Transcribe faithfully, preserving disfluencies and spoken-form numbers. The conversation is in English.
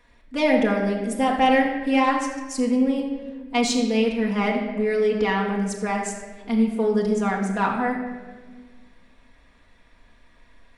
"There, darling, is that better?" he asked, soothingly, as she laid her head wearily down on his breast, and he folded his arms about her.